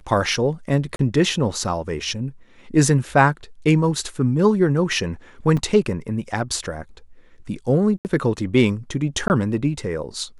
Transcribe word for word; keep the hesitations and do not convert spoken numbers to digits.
Partial and conditional salvation is in fact a most familiar notion when taken in the abstract, the only difficulty being to determine the details.